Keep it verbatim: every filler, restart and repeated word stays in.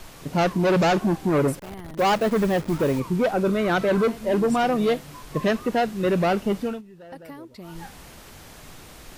साथ मेरे बाल खींच नहीं हो रहे, तो आप ऐसे डिफेंस नहीं करेंगे, ठीक है। अगर मैं यहाँ पे एल्बो एल्बो मार रहा हूँ, ये डिफेंस के साथ मेरे बाल खींच रहे हैं, मुझे ज़्यादा